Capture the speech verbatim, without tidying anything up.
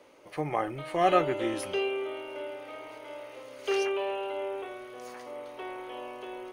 von meinem Vater gewesen.